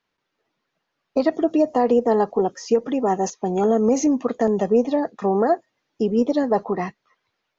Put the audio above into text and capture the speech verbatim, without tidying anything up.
Era propietari de la col·lecció privada espanyola més important de vidre romà i vidre decorat.